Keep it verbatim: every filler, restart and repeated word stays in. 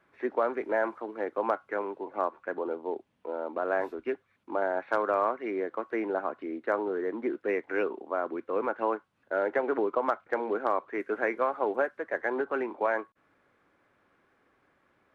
Sứ quán Việt Nam không hề có mặt trong cuộc họp tại Bộ Nội vụ uh, Ba Lan tổ chức, mà sau đó thì có tin là họ chỉ cho người đến dự tiệc rượu vào buổi tối mà thôi. Uh, trong cái buổi có mặt trong buổi họp thì tôi thấy có hầu hết tất cả các nước có liên quan.